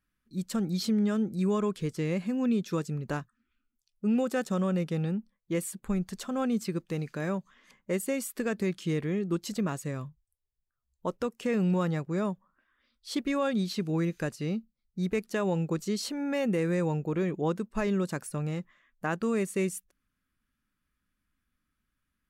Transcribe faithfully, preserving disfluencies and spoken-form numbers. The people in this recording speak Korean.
이천이십 년 이월호 계좌에 행운이 주어집니다. 응모자 전원에게는 예스포인트 천 원이 지급되니까요. 에세이스트가 될 기회를 놓치지 마세요. 어떻게 응모하냐고요? 십이월 이십오일까지 이백 자 원고지 십 매 내외 원고를 워드 파일로 작성해 나도 에세이스트